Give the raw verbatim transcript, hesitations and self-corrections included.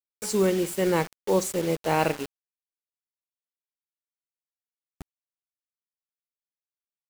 zuen izenak ozen eta argi.